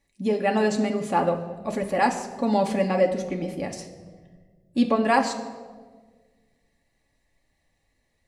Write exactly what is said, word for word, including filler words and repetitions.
y el grano desmenuzado ofrecerás como ofrenda de tus primicias. Y pondrás